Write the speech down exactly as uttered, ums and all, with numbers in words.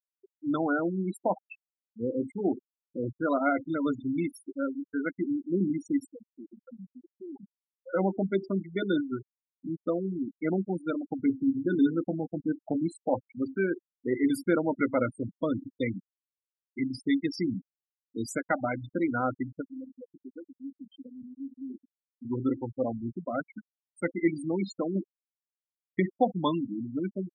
não é um esporte. É, é tipo, é, sei lá, aquele negócio de Miss, é, apesar que nem Miss é esporte. É uma competição de beleza. Então, eu não considero uma competição de beleza como uma competição como esporte. Você, eles terão uma preparação punk? Tem. Eles têm que, assim, se acabar de treinar, tem que ter uma gordura corporal muito baixa, só que eles não estão performando, eles não estão